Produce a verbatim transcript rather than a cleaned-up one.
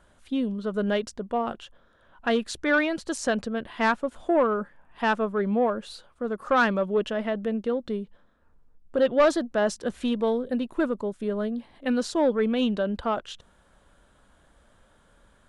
fumes of the night's debauch, I experienced a sentiment half of horror, half of remorse, for the crime of which I had been guilty. But it was at best a feeble and equivocal feeling, and the soul remained untouched.